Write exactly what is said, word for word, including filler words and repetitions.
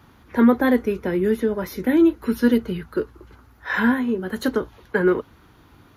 保たれていた友情が次第に崩れてゆく。はい。またちょっと、あの、